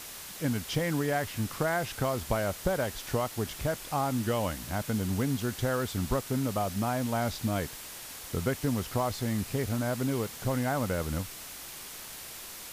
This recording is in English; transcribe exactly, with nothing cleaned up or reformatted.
in a chain reaction crash caused by a FedEx truck which kept on going. Happened in Windsor Terrace in Brooklyn about nine last night. The victim was crossing Caton Avenue at Coney Island Avenue.